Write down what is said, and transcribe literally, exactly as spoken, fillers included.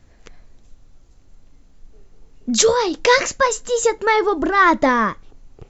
джой как спастись от моего брата